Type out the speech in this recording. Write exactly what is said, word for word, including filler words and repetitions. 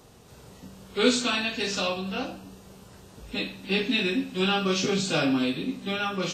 Öz kaynak hesabında hep, hep ne dedik? Dönem başı öz sermaye dedik. Dönem başı